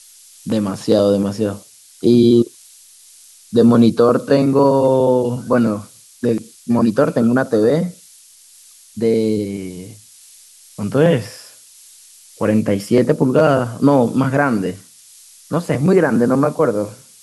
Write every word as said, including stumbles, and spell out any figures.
demasiado, demasiado. Y de monitor tengo, bueno, de monitor tengo una T V de, ¿cuánto es? cuarenta y siete pulgadas, no, más grande. No sé, es muy grande, no me acuerdo.